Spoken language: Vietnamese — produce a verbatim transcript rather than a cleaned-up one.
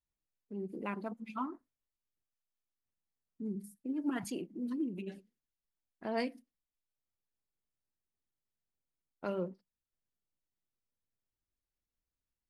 mình tự làm cho nó. Ừ. Nhưng mà chị cũng nói nghỉ việc đấy. Ờ.